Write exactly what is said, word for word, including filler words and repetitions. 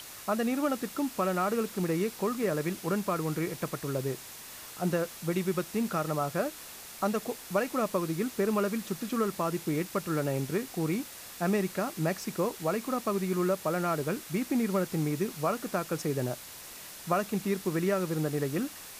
அந்த நிறுவனத்திற்கும் பல நாடுகளுக்கும் இடையே கொள்கை அளவில் உடன்பாடு ஒன்று எட்டப்பட்டுள்ளது. அந்த வெடி விபத்தின் காரணமாக அந்த வளைகுடா பகுதியில் பெருமளவில் சுற்றுச்சூழல் பாதிப்பு ஏற்பட்டுள்ளன என்று கூறி அமெரிக்கா, மெக்சிகோ, வளைகுடா பகுதியில் உள்ள பல நாடுகள் பிபி நிறுவனத்தின் மீது வழக்கு தாக்கல் செய்தன. வழக்கின் தீர்ப்பு வெளியாகவிருந்த நிலையில்